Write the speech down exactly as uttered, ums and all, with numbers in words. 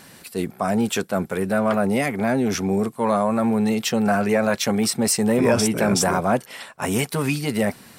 k tej pani, čo tam predávala, nejak na ňu žmúrkol a ona mu niečo naliala, čo my sme si nemohli jasne, tam jasne. dávať. A je to vidieť, jak